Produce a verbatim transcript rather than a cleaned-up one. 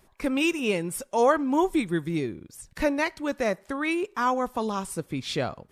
comedians, or movie reviews. Connect with that three-hour philosophy show.